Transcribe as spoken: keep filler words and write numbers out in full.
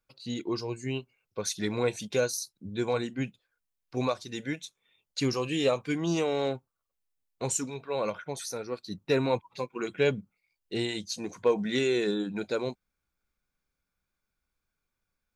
qui aujourd'hui, parce qu'il est moins efficace devant les buts pour marquer des buts, qui aujourd'hui est un peu mis en, en second plan. Alors je pense que c'est un joueur qui est tellement important pour le club et qu'il ne faut pas oublier, euh, notamment